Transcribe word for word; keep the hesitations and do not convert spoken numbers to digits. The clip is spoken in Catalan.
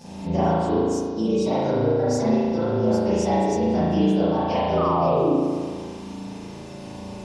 Drop-fruits i deixat el meu pensament torni als paisatges infantils del mercat de Nivell.